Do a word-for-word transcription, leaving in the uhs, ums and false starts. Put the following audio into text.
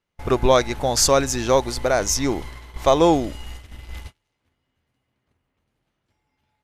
para o blog Consoles e Jogos Brasil. Falou!